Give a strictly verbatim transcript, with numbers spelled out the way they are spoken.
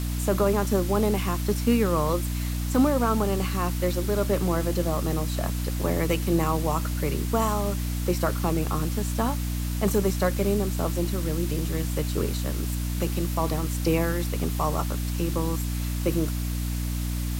So going on to one and a half to two year olds, somewhere around one and a half, there's a little bit more of a developmental shift where they can now walk pretty well. They start climbing onto stuff. And so they start getting themselves into really dangerous situations. They can fall down stairs. They can fall off of tables. They can